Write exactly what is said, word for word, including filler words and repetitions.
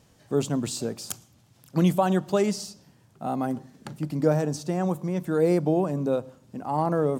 verse number six. When you find your place, um, I, if you can go ahead and stand with me if you're able in the in honor of